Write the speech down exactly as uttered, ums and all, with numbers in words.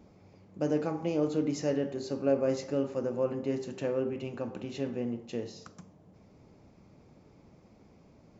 but the company also decided to supply bicycles for the volunteers to travel between competition venues